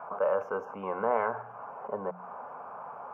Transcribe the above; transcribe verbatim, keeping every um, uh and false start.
the S S D in there, and then